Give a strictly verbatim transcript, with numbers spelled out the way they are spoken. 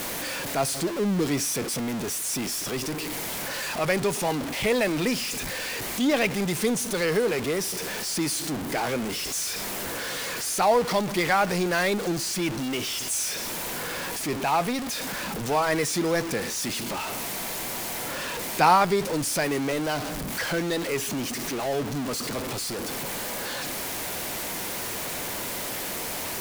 dass du Umrisse zumindest siehst, richtig? Aber wenn du vom hellen Licht direkt in die finstere Höhle gehst, siehst du gar nichts. Saul kommt gerade hinein und sieht nichts. Für David war eine Silhouette sichtbar. David und seine Männer können es nicht glauben, was gerade passiert.